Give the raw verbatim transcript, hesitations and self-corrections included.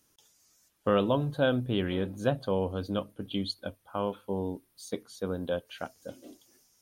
For a long-term period Zetor has not produced a powerful six-cylinder tractor.